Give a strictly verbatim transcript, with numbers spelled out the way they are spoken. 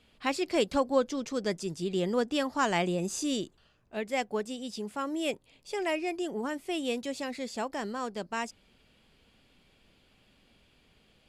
还是可以透过住处的紧急联络电话来联系。而在国际疫情方面，向来认定武汉肺炎就像是小感冒的巴西